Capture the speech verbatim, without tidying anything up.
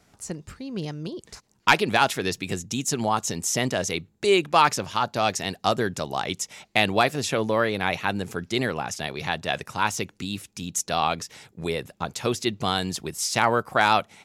and premium meat. I can vouch for this because Dietz and Watson sent us a big box of hot dogs and other delights. And wife of the show, Lori, and I had them for dinner last night. We had uh, the classic beef Dietz dogs with on toasted buns with sauerkraut